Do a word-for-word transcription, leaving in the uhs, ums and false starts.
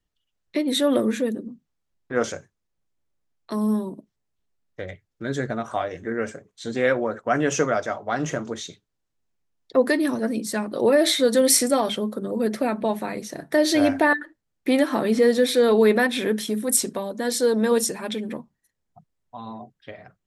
哎，你是用冷水的吗？热水。哦，对，冷水可能好一点，就热水，直接我完全睡不了觉，完全不行。我跟你好像挺像的，我也是，就是洗澡的时候可能会突然爆发一下，但是一对，般比你好一些，就是我一般只是皮肤起包，但是没有其他症状。哦，这样。